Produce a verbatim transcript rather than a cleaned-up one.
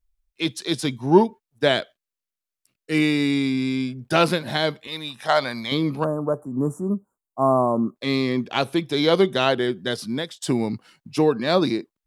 it's it's a group that a doesn't have any kind of name brand recognition. Um, and I think the other guy that, that's next to him, Jordan Elliott,